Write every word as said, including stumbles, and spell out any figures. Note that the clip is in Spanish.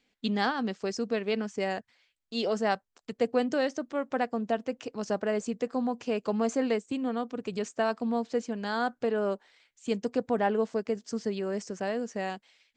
y nada, me fue súper bien, o sea, y o sea, te, te cuento esto por, para contarte que, o sea, para decirte como que cómo es el destino, ¿no? Porque yo estaba como obsesionada, pero siento que por algo fue que sucedió esto, ¿sabes? O sea,